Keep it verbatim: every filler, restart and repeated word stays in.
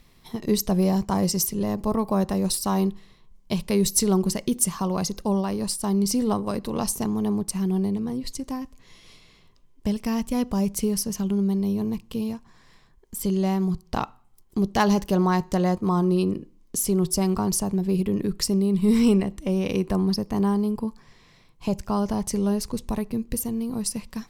ystäviä tai siis silleen porukoita jossain, ehkä just silloin, kun sä itse haluaisit olla jossain, niin silloin voi tulla semmoinen, mutta sehän on enemmän just sitä, että pelkää, että jäi paitsi, jos olisi halunnut mennä jonnekin ja silleen, mutta, mutta tällä hetkellä mä ajattelen, että mä oon niin sinut sen kanssa, että mä viihdyn yksin niin hyvin, että ei, ei tommoset enää niinku hetkalta, että silloin joskus parikympppisen, niin olisi ehkä